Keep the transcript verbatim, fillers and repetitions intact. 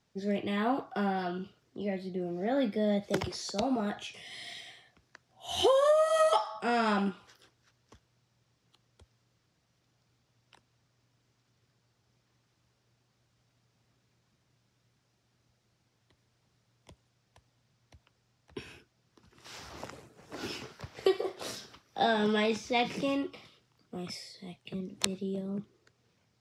right now. Um, you guys are doing really good. Thank you so much. um, uh, my second, my second video.